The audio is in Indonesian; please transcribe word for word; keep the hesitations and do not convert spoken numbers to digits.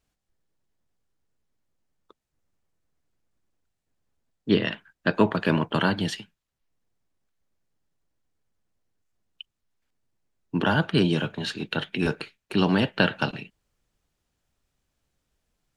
Ya, aku pakai motor aja sih. Berapa ya jaraknya? Sekitar tiga kilometer kali.